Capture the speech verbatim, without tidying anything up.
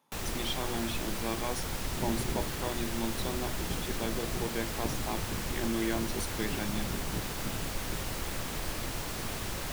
Zmieszałem się zaraz w kom spotkał niezmącone uczciwego człowieka stawionujące spojrzenie.